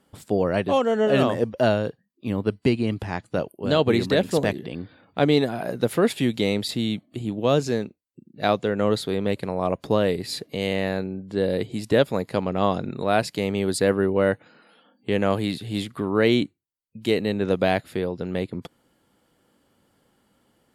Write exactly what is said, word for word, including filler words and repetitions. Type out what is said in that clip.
for. I just, oh no no no. no. Uh, you know the big impact that uh, no, but we he's definitely expecting. I mean, uh, the first few games he he wasn't out there noticeably making a lot of plays, and uh, he's definitely coming on. Last game he was everywhere. You know, he's he's great getting into the backfield and making.